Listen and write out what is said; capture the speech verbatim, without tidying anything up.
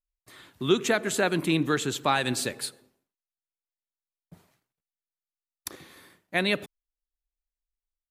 Luke chapter seventeen, verses five and six. And the